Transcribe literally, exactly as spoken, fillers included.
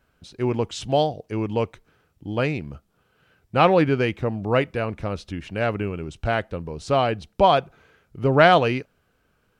It would look small. It would look lame. Not only did they come right down Constitution Avenue and it was packed on both sides, but the rally